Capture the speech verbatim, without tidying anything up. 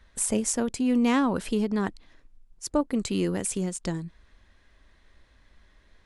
say so to you now if he had not spoken to you as he has done.